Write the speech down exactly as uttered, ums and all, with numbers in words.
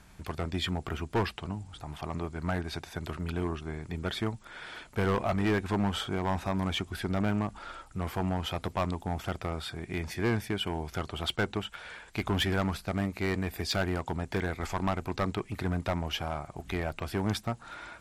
importantísimo presuposto, non? Estamos falando de máis de setecentos mil euros de, de inversión, pero a medida que fomos avanzando na execución da mesma, nos fomos atopando con certas incidencias ou certos aspectos que consideramos tamén que é necesario acometer e reformar, e, por tanto, incrementamos a, o que é a actuación esta